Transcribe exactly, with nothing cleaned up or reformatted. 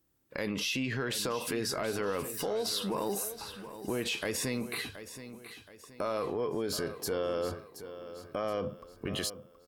and she herself is either a false wealth, which I think, uh, what was it? Uh, uh, we just